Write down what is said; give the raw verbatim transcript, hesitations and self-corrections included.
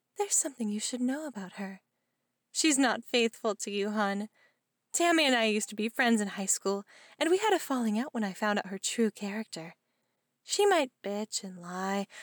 There's something you should know about her. She's not faithful to you, hon. Tammy and I used to be friends in high school, and we had a falling out when I found out her true character. She might bitch and lie,